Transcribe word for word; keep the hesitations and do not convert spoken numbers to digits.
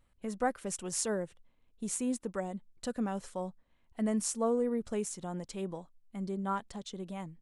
His breakfast was served. He seized the bread, took a mouthful, and then slowly replaced it on the table, and did not touch it again.